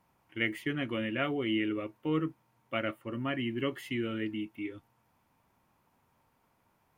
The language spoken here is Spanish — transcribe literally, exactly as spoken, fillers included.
Reacciona con el agua y el vapor para formar hidróxido de litio.